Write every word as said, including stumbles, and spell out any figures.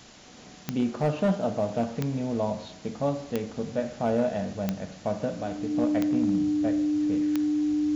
Be cautious about drafting new laws, because they could backfire and when exploited by people acting in bad faith.